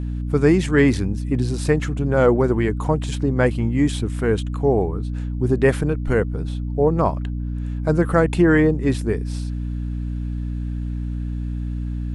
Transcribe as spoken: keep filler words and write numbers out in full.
For these reasons, it is essential to know whether we are consciously making use of first cause with a definite purpose or not, and the criterion is this.